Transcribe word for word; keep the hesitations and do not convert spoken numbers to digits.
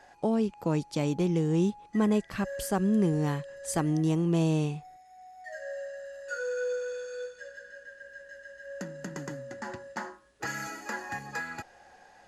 อ้อยก่อยใจได้เลยมาในคับซ้ำเหนือสำเนียงแม่